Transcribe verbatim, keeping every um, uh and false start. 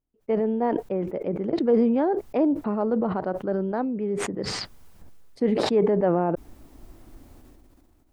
çiftliklerinden elde edilir ve dünyanın en pahalı baharatlarından birisidir. Türkiye'de de var.